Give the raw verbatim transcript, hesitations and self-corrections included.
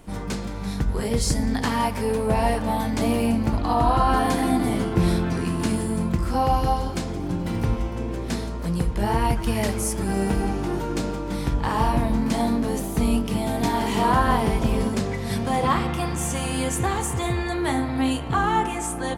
Wishing I could write my name on it. Will you call when you're back at school? I remember thinking I had you, but I can see it's lost in the memory. August left